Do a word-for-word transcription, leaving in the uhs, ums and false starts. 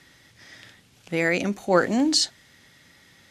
Very important.